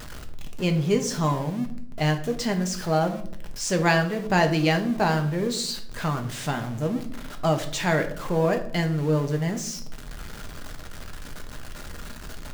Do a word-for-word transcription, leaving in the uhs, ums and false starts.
In his home, at the tennis club, surrounded by the young bounders, confound them, of Turret Court and the Wilderness.